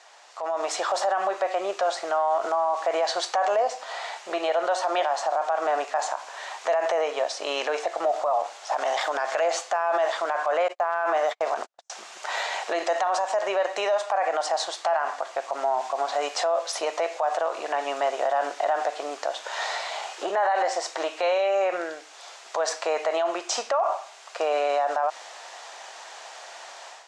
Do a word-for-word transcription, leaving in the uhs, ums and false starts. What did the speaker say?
Como mis hijos eran muy pequeñitos y no, no quería asustarles, vinieron dos amigas a raparme a mi casa, delante de ellos, y lo hice como un juego. O sea, me dejé una cresta, me dejé una coleta, me dejé, bueno, pues, lo intentamos hacer divertidos para que no se asustaran, porque como, como os he dicho, siete, cuatro y un año y medio, eran, eran pequeñitos. Y nada, les expliqué pues que tenía un bichito que andaba